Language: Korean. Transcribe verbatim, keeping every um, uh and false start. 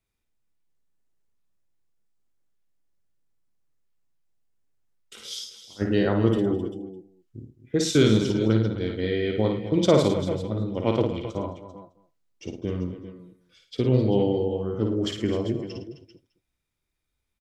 아, 이게 아무래도 헬스는 좀 오래 했는데 매번 혼자서 하는 걸 하다 보니까 조금 새로운 걸 해보고 싶기도 하고 좀